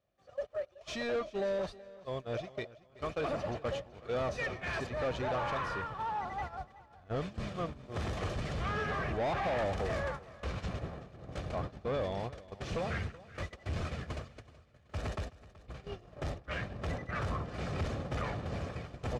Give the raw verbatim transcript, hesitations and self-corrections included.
Shield lost. No neříkej. Mám tady jsem houkačku. Já jsem si říkal, že jí dám šanci. Hmm, hmm, hmm. Wow. Tak to jo. To by šlo?